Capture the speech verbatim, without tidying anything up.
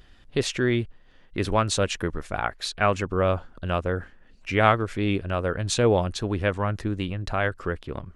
History is one such group of facts, algebra another, geography another, and so on till we have run through the entire curriculum.